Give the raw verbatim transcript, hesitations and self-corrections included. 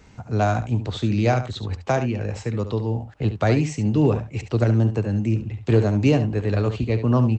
La imposibilidad presupuestaria de hacerlo todo el país, sin duda, es totalmente atendible. Pero también, desde la lógica económica,